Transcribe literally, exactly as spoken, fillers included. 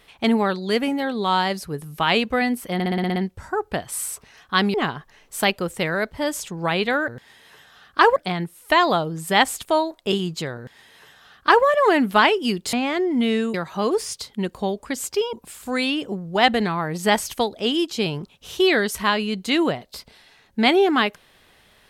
and who are living their lives with vibrance and, and purpose. I'm a psychotherapist, writer, and fellow zestful ager. I want to invite you to brand new your host, Nicole Christine, free webinar, Zestful Aging. Here's how you do it. Many of my